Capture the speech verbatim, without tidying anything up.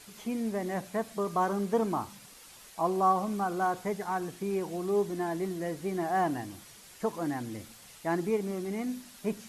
kin ve nefret barındırma. Allahümme la tec'al fi gulubina lillezine amenu. Çok önemli. Yani bir müminin hiç